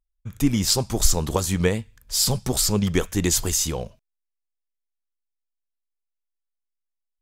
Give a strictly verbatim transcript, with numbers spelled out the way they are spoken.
Télé cent pour cent droits humains, cent pour cent liberté d'expression.